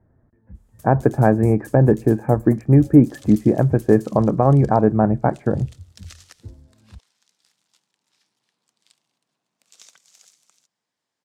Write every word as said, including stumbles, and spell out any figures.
Advertising expenditures have reached new peaks due to emphasis on value-added manufacturing.